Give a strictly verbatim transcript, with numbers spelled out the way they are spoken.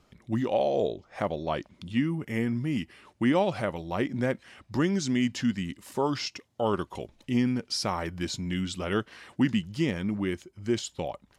We all have a light, you and me. We all have a light, and that brings me to the first article inside this newsletter. We begin with this thought.